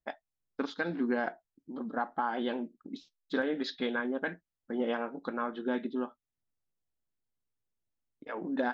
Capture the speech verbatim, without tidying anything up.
Terus kan juga beberapa yang istilahnya di skenanya kan banyak yang aku kenal juga gitu loh. Ya udah,